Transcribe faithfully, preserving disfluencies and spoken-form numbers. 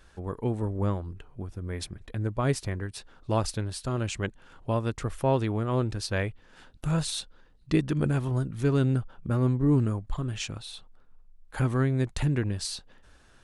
were overwhelmed with amazement, and the bystanders lost in astonishment, while the Trifaldi went on to say, "Thus did the benevolent villain Malambruno punish us, covering the tenderness